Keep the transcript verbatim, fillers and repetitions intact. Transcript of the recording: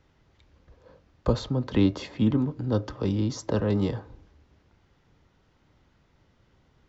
посмотреть фильм на твоей стороне